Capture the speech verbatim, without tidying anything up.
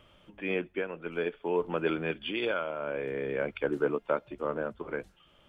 nel piano delle forme dell'energia e anche a livello tattico l'allenatore